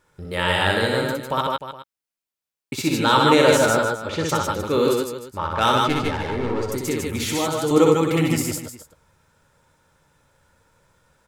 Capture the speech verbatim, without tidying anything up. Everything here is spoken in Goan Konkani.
न्यायालयांत पापीशी लांबणेर आसात अशें सांगतकच म्हाका आमचे न्यायवेवस्थेचेर विश्वास दवरप कठीण दिसता.